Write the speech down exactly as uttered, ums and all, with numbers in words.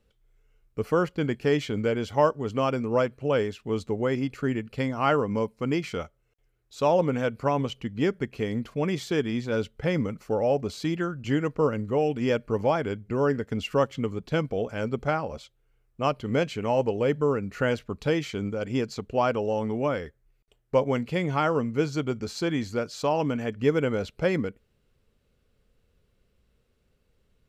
The first indication that his heart was not in the right place was the way he treated King Hiram of Phoenicia. Solomon had promised to give the king twenty cities as payment for all the cedar, juniper, and gold he had provided during the construction of the temple and the palace, not to mention all the labor and transportation that he had supplied along the way. But when King Hiram visited the cities that Solomon had given him as payment,